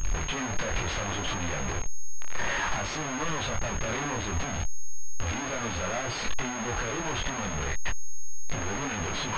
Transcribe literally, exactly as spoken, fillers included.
ochenta que estamos estudiando. Así no nos apartaremos de ti. Vida nos darás e invocaremos tu nombre. Y luego en el versículo